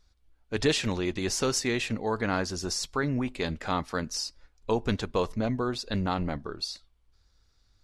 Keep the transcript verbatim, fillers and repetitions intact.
Additionally, the association organizes a spring weekend conference open to both members and non-members.